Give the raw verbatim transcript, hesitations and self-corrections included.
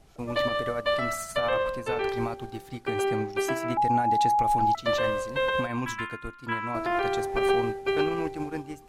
În ultima perioadă de timp s-a acutizat climatul de frică în sistemul justiției, determinat de acest plafon de cinci ani de zile. Mai mulți judecători tineri nu au trecut acest plafon. În ultimul rând este